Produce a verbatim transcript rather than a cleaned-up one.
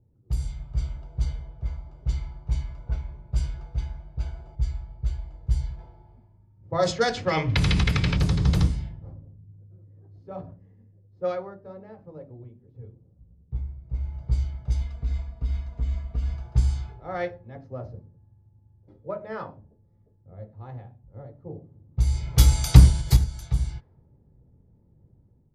Bar stretch from. So, so I worked on that for like a week or two. All right, next lesson. What now? All right, hi-hat. All right, cool.